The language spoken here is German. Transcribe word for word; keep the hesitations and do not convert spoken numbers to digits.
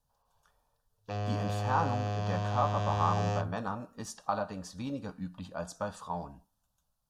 Die Entfernung der Körperbehaarung bei Männern ist allerdings weniger üblich als bei Frauen.